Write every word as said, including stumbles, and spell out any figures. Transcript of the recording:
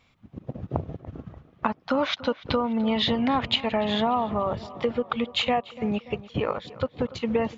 А то, что то мне жена вчера жаловалась, ты выключаться не хотела, что-то у тебя